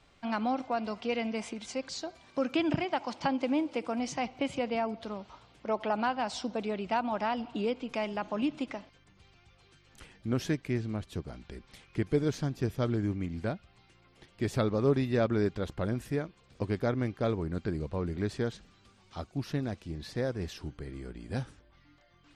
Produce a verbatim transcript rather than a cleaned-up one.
amor cuando quieren decir sexo? ¿Por qué enreda constantemente con esa especie de autoproclamada superioridad moral y ética en la política? No sé qué es más chocante, que Pedro Sánchez hable de humildad, que Salvador Illa hable de transparencia o que Carmen Calvo, y no te digo Pablo Iglesias, acusen a quien sea de superioridad.